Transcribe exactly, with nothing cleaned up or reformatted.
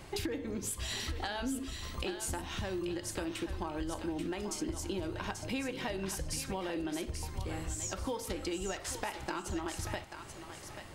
Bedrooms. Um, it's a home that's going to require a lot more maintenance. You know, period homes swallow money. Yes. Of course they do. You expect that, and I expect that.